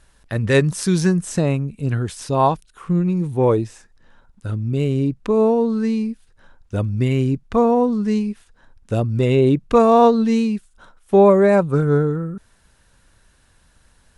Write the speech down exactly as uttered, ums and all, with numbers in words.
And then Susan sang in her soft, crooning voice, "The maple leaf, the maple leaf, the maple leaf forever."